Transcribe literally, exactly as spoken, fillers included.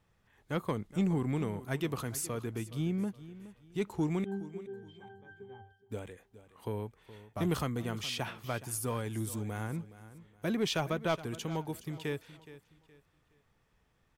نکن این هورمونو اگه بخوایم ساده بگیم یک هورمون داره. خب نمیخوام بگم شهوت زا لزومن، ولی به شهوت ربط داره، چون ما گفتیم که